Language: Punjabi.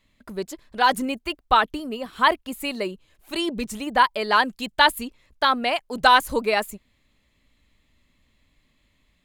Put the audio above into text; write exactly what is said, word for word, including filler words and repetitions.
ਵਿੱਚ ਰਾਜਨੀਤਿਕ ਪਾਰਟੀ ਨੇ ਹਰ ਕਿਸੇ ਲਈ ਫ੍ਰੀ ਬਿਜਲੀ ਦਾ ਐਲਾਨ ਕੀਤਾ ਸੀ ਤਾਂ ਮੈਂ ਉਦਾਸ ਹੋ ਗਿਆ ਸੀ।